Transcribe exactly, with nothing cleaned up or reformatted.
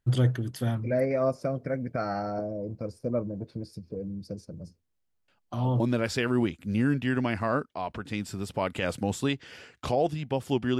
تراك بتفهم. تلاقي اه الساوند تراك بتاع انترستيلر موجود في نص المسلسل مثلا. اه One that I say every week, near and dear to my heart, uh, pertains to this podcast mostly. Call the Buffalo Beer League